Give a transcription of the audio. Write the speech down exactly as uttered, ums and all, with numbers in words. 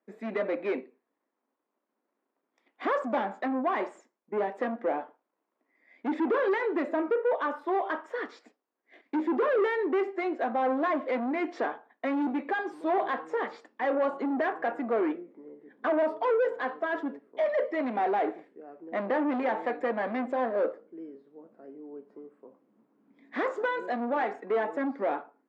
to see them again. Husbands and wives, they are temporal. If you don't learn this, some people are so attached. If you don't learn these things about life and nature, and you become so attached, I was in that category. I was always attached with anything in my life, and that really affected my mental health. Please, what are you waiting for? Husbands and wives, they are temporal.